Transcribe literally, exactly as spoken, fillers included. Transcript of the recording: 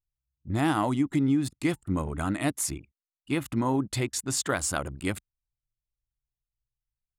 Now you can use gift mode on Etsy. Gift mode takes the stress out of gift